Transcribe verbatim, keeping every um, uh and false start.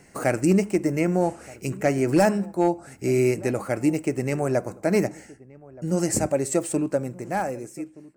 jardines que tenemos en Calle Blanco, eh, de los jardines que tenemos en la Costanera. No desapareció absolutamente nada, es decir,